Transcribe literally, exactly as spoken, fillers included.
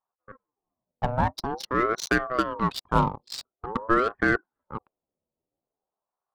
The mountains were ascending themselves.